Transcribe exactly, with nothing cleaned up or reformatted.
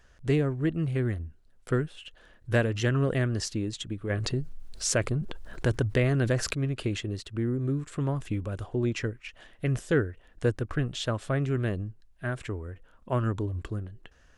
They are written herein, first, that a general amnesty is to be granted, second, that the ban of excommunication is to be removed from off you by the Holy Church, and third, that the prince shall find your men, afterward, honorable employment.